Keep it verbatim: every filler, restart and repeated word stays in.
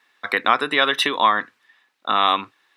Not that the other two aren't. Um,